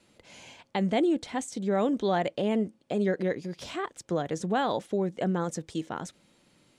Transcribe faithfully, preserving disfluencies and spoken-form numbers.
And then you tested your own blood and, and your, your, your cat's blood as well for amounts of P FAS.